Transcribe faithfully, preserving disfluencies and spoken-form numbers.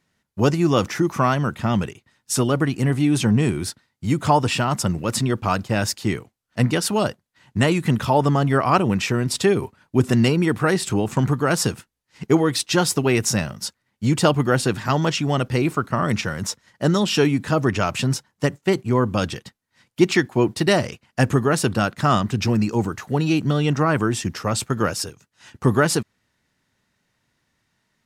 Whether you love true crime or comedy, celebrity interviews or news, you call the shots on what's in your podcast queue. And guess what? Now you can call them on your auto insurance too with the Name Your Price tool from Progressive. It works just the way it sounds. You tell Progressive how much you want to pay for car insurance, and they'll show you coverage options that fit your budget. Get your quote today at Progressive dot com to join the over twenty-eight million drivers who trust Progressive. Progressive.